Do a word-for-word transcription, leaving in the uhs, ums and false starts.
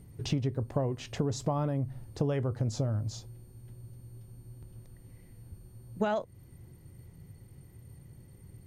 strategic approach to responding to labor concerns? Well,